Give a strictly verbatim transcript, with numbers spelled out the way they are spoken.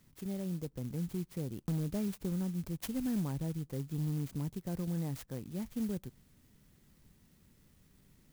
Ținerea independenței țării. Moneda este una dintre cele mai mari rarități din numismatica românească, ea fiind bătută